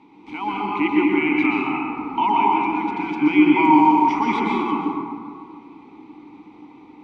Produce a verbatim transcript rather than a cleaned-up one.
Tell them, keep your pants on. All right, this next test may involve traceability.